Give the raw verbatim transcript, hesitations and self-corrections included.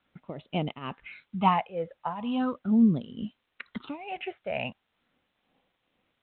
of course, an app that is audio only. It's very interesting.